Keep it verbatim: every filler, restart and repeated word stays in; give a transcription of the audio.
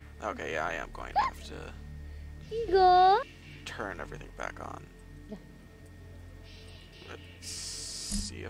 Okay, yeah, I am going to have to Go. turn everything back on. Let's see if